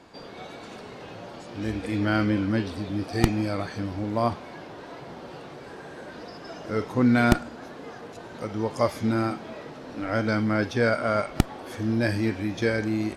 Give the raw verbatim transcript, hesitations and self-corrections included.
للإمام المجد بن تيمية رحمه الله. كنا قد وقفنا على ما جاء في النهي الرجال